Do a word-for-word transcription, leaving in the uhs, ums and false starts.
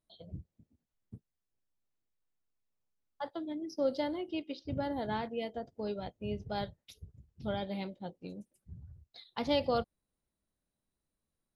हाँ तो मैंने सोचा ना कि पिछली बार हरा दिया था तो कोई बात नहीं, इस बार थोड़ा रहम खाती हूँ। अच्छा एक और।